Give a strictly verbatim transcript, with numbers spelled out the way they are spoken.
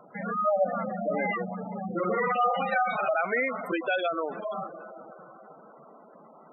Para mí, Vital ganó.